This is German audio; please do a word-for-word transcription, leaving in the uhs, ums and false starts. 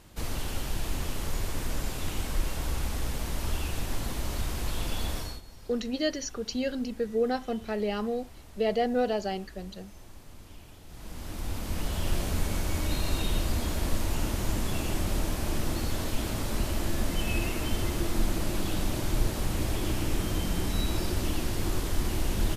Und wieder diskutieren die Bewohner von Palermo, wer der Mörder sein könnte.